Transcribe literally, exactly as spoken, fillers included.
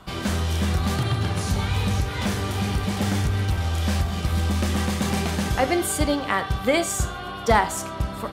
I've been sitting at this desk for